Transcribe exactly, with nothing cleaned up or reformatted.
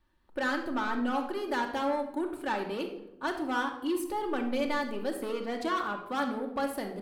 પ્રાંતમાં નોકરીદાતાઓ good Friday અથવા Easter મન્ડેના દિવસે રજા આપવાનું પસંદ